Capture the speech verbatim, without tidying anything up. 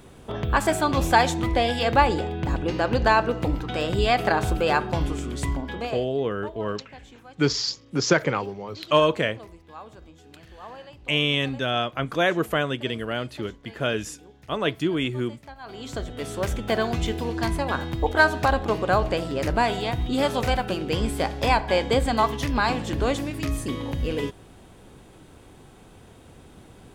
Acessando o site do T R E Bahia, w w w ponto t r e traço b a ponto jus ponto b r. Or, or this the second album was. Oh, okay. And uh, I'm glad we're finally getting around to it because unlike Dewey, who está na lista de pessoas que terão o título cancelado. O prazo para procurar o T R E da Bahia e resolver a pendência é até dezenove de maio de dois mil e vinte e cinco. Ele